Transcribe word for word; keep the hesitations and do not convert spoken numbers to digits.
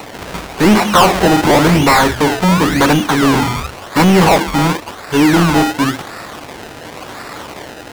Restart the recording by pressing this button again when you have finished reading this list.